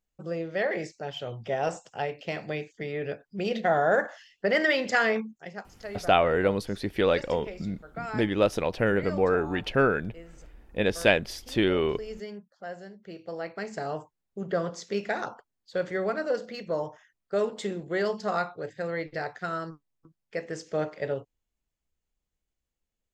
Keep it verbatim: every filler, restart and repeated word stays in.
Very special guest. I can't wait for you to meet her. But in the meantime, I have to tell you about Hour. It almost makes me feel like, oh, forgot, maybe less an alternative and more a return, in a sense, to pleasing, pleasant people like myself who don't speak up. So if you're one of those people, go to real talk with hillary dot com, get this book. It'll